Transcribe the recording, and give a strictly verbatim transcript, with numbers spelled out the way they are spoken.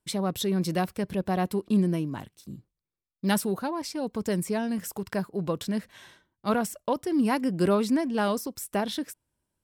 Musiała przyjąć dawkę preparatu innej marki. Nasłuchała się o potencjalnych skutkach ubocznych oraz o tym, jak groźne dla osób starszych